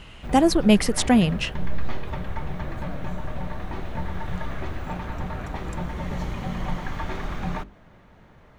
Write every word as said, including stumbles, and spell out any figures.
That is what makes it strange.